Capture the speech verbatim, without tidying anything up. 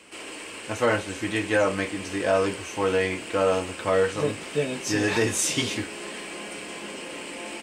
And for instance, if you did get out and make it into the alley before they got out of the car or something, they, they'd see, yeah, they'd see you.